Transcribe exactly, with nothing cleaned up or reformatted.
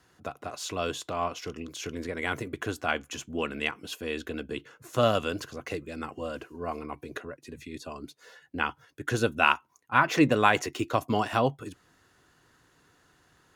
that that slow start, struggling struggling to get again. I think because they've just won and the atmosphere is going to be fervent, because I keep getting that word wrong and I've been corrected a few times now. Because of that, actually the later kickoff might help.